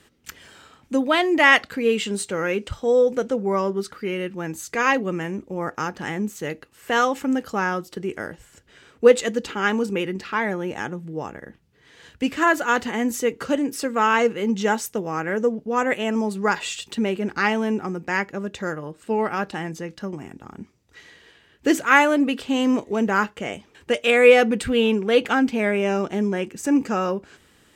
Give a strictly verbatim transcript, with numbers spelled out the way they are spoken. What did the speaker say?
The Wendat creation story told that the world was created when Sky Woman, or Ata-Ensik, fell from the clouds to the earth, which at the time was made entirely out of water. Because Ata-Ensik couldn't survive in just the water, the water animals rushed to make an island on the back of a turtle for Ata-Ensik to land on. This island became Wendake, the area between Lake Ontario and Lake Simcoe,